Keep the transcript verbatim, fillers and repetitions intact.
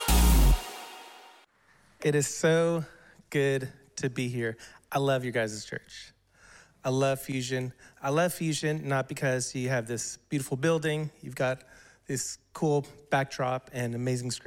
It is so good to be here. I love your guys' church. I love Fusion. I love Fusion not because you have this beautiful building, you've got this cool backdrop and amazing screen.